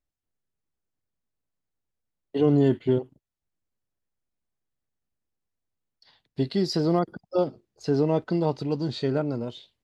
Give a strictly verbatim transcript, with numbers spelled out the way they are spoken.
İroni yapıyor. Peki sezon hakkında sezon hakkında hatırladığın şeyler neler?